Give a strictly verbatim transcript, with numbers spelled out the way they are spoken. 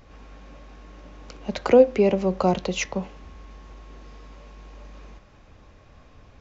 открой первую карточку